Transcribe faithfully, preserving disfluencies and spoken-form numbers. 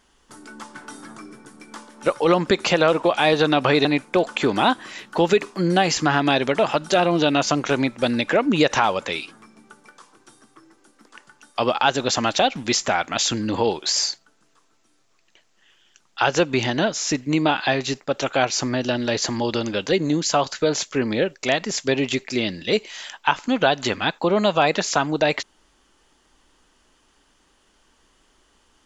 र Olympic खेलहरूको आयोजना भइरहने टोकियोमा covid उन्नाइस महामारीबाट हजारौं जना संक्रमित बन्ने क्रम यथावतै। अब आजको समाचार विस्तारमा सुन्नुहोस्। आज बिहान सिडनीमा आयोजित पत्रकार सम्मेलनलाई सम्बोधन गर्दै न्यू साउथ वेल्स प्रिमियर ग्ल्याडिस बेरिजिक्लियनले आफ्नो राज्यमा कोरोना भाइरस सामुदायिक